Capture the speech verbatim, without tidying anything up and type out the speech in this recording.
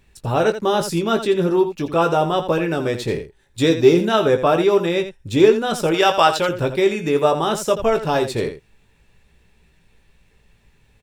ભારતમાં સીમાચિહ્નરૂપ ચુકાદામાં પરિણમે છે, જે દેહના વેપારીઓને જેલના સળિયા પાછળ ધકેલી દેવામાં સફળ થાય છે.